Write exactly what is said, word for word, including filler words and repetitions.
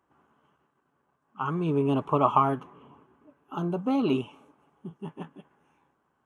I'm even gonna put a heart on the belly.